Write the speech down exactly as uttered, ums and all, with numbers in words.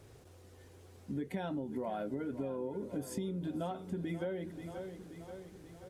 The camel driver, though, seemed not to be very